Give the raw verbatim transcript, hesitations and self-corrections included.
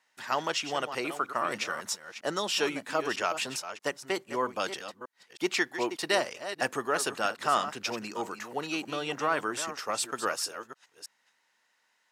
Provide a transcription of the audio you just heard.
how much you want to pay for car insurance, and they'll show you coverage options that fit your budget. Get your quote today at Progressive dot com to join the over twenty-eight million drivers who trust Progressive.